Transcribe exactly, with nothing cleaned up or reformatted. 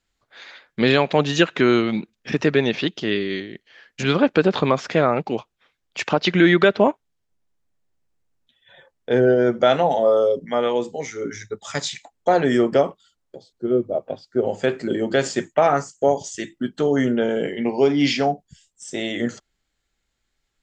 Mais j'ai entendu dire que c'était bénéfique et je devrais peut-être m'inscrire à un cours. Tu pratiques le yoga, toi? Euh, bah non, euh, malheureusement, je, je ne pratique pas le yoga parce que, bah, parce que en fait, le yoga, c'est pas un sport, c'est plutôt une, une religion. C'est une